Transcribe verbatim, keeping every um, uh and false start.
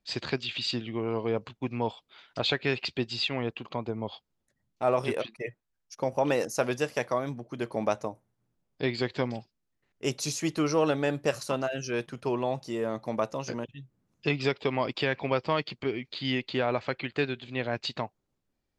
C'est très difficile, il y a beaucoup de morts. À chaque expédition, il y a tout le temps des morts. Alors, il- Depuis... ok, je comprends, mais ça veut dire qu'il y a quand même beaucoup de combattants. Exactement. Et tu suis toujours le même personnage euh, tout au long qui est un combattant, E- j'imagine? Exactement. Et qui est un combattant et qui peut, qui, qui a la faculté de devenir un titan.